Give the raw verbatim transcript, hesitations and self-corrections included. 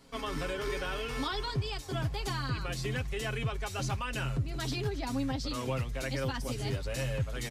Manzanero, què tal? Molt bon dia, Héctor Ortega. Imagina't que ja arriba el cap de setmana. M'imagino ja, m'ho imagino. Però bueno, encara queda uns quants dies, eh?